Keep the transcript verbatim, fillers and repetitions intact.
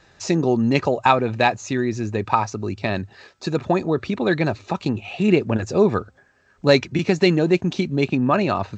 single nickel out of that series as they possibly can, to the point where people are going to fucking hate it when it's over. Like, because they know they can keep making money off of